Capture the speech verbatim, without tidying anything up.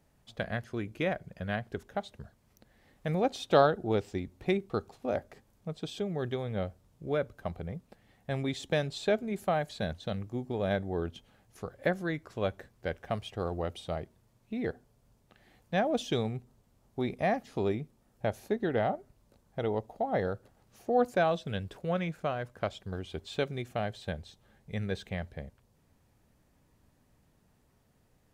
is to actually get an active customer. And let's start with the pay-per-click. Let's assume we're doing a web company, and we spend seventy-five cents on Google AdWords for every click that comes to our website here. Now assume we actually have figured out how to acquire four thousand twenty-five customers at seventy-five cents in this campaign.